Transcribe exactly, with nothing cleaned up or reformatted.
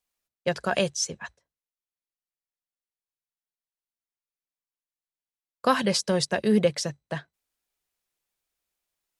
jotka etsivät. kahdestoista yhdeksättä